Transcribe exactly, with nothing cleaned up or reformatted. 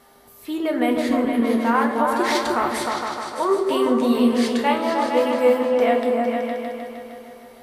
Viele Menschen geraten auf die Straße, um gegen die strengen Regeln der Regierung